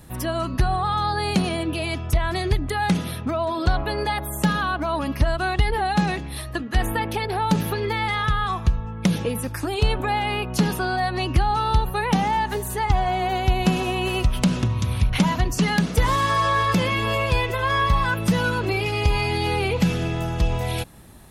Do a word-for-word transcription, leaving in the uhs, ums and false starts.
So go all in, get down in the dirt, roll up in that sorrow and covered in hurt. The best I can hope for now is a clean break. Just let me go for heaven's sake. Haven't you done enough to me?